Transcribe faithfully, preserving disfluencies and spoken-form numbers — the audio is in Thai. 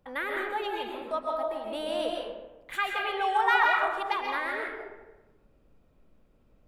หน้านี้ก็ยังเห็นทำตัวปกติดีใครจะไม่รู้ล่ะว่าเขาคิดแบบนั้น